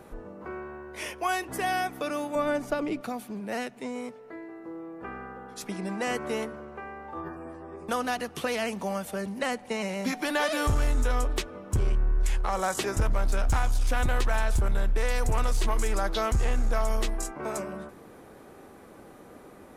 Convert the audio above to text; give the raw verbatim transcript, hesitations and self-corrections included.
One time for the one saw me come from nothing. Speaking of nothing, no, not to play, I ain't going for nothing. Peeping out the window, all I see is a bunch of ops tryna rise from the dead. Wanna smoke me like I'm Indo. uh.